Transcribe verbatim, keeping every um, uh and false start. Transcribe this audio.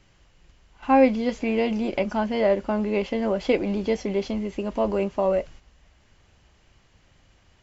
how religious leaders lead and counsel their congregations will shape religious relations in Singapore going forward